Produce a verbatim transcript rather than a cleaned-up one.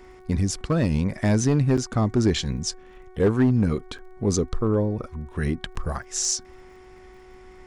In his playing, as in his compositions, every note was a pearl of great price.